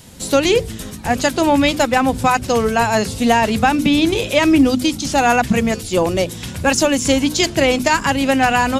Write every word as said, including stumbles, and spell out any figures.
Sto lì, a un certo momento abbiamo fatto la, sfilare i bambini e a minuti ci sarà la premiazione. Verso le sedici e trenta arriveranno